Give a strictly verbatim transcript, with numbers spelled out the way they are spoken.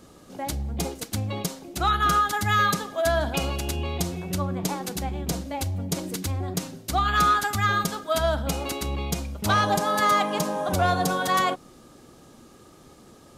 Gone all around the world. I'm gonna have a band back from Texarkana. Gone all around the world. My father don't like it, my brother don't like it.